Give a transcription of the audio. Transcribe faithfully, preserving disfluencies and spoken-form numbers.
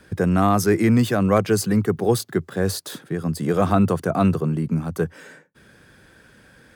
mit der Nase innig an Rogers linke Brust gepresst, während sie ihre Hand auf der anderen liegen hatte.